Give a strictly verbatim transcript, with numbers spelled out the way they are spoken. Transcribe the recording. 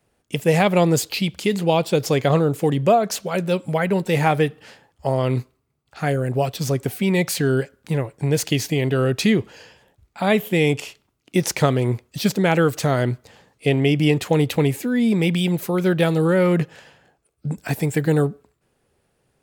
if they have it on this cheap kids watch that's like one hundred forty bucks, why the why don't they have it on higher end watches like the Fenix or, you know, in this case, the Enduro two? I think it's coming. It's just a matter of time. And maybe in twenty twenty-three, maybe even further down the road, I think they're going to